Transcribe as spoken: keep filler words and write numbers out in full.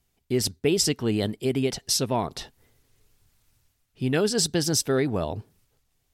is basically an idiot savant. He knows his business very well,